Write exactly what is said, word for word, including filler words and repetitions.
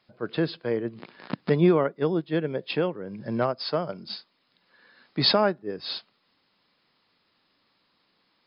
participated, then you are illegitimate children and not sons. Beside this,